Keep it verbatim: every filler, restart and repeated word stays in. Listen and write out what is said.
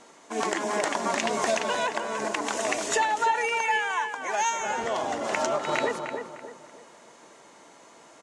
Ciao Maria!